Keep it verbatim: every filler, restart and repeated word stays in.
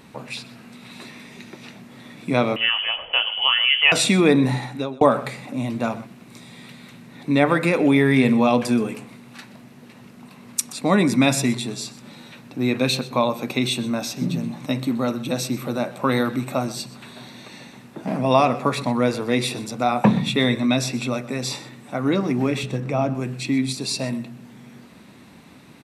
Worse. You have a bless you in the work, and um, never get weary in well-doing. This morning's message is to be a bishop qualification message, and thank you, Brother Jesse, for that prayer, because I have a lot of personal reservations about sharing a message like this. I really wish that God would choose to send